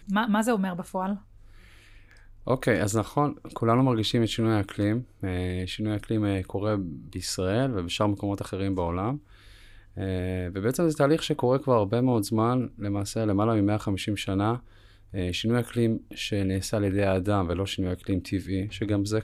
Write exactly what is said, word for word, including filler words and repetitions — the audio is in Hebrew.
מה, מה זה אומר בפועל? אוקיי, אז נכון, כולנו מרגישים את שינוי האקלים. שינוי האקלים קורה בישראל ובשאר מקומות אחרים בעולם. ובעצם זה תהליך שקורה כבר הרבה מאוד זמן, למעשה למעלה מ-מאה וחמישים שנה. שינוי אקלים שנעשה על ידי האדם ולא שינוי אקלים טבעי, שגם זה